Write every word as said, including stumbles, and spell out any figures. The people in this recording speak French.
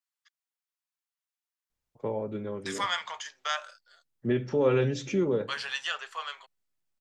Encore donner Des envie, fois, ouais. même quand tu te bats, Mais pour euh, la muscu, ouais. ouais, j'allais dire, des fois, même quand